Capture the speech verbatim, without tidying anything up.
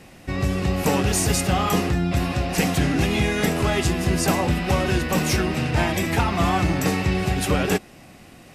For the system, take two linear equations and solve what is both true and in common. It's where the